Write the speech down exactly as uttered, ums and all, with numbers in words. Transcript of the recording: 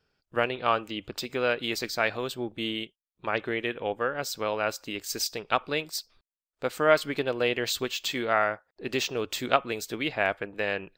running on the particular E S X i host will be migrated over, as well as the existing uplinks. But for us, we're going to later switch to our additional two uplinks that we have and then